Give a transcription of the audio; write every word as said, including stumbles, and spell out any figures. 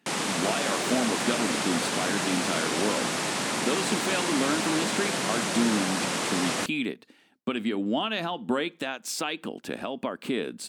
Why our form of government inspired the entire world. Those who fail to learn from history are doomed to repeat it. But if you want to help break that cycle to help our kids,